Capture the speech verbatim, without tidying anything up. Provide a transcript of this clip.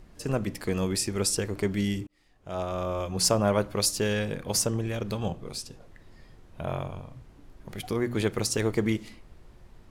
Cena bitcoinov by si proste ako keby uh, musel narvať proste osem miliárd domov proste. Uh, to logiku, že proste ako keby